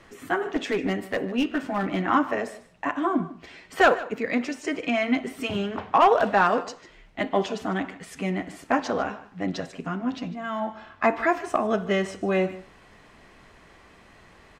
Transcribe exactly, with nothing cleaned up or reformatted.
some of the treatments that we perform in office at home. So if you're interested in seeing all about an ultrasonic skin spatula, then just keep on watching. Now, I preface all of this with